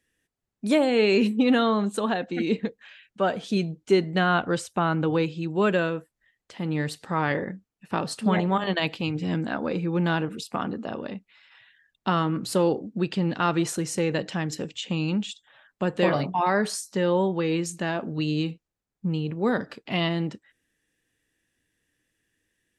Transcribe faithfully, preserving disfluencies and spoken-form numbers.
yay, you know, I'm so happy. But he did not respond the way he would have ten years prior. If I was twenty-one yeah. and I came to him that way, he would not have responded that way. Um, so we can obviously say that times have changed, but there totally. are still ways that we need work. And